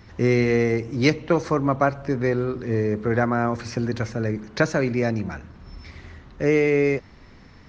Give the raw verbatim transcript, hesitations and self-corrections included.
Eh, y esto forma parte del eh, programa oficial de trazabilidad animal. Eh,